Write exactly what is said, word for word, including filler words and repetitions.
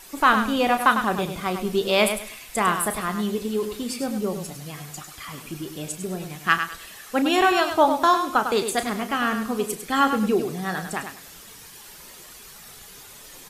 ผู้ฟังที่รับฟังข่าวเด่นไทย พี บี เอส จากสถานีวิทยุที่เชื่อมโยงสัญญาณจากไทย พี บี เอส ด้วยนะคะวันนี้เรายังคงต้องเกาะติดสถานการณ์โควิด สิบเก้า กันอยู่นะคะหลังจาก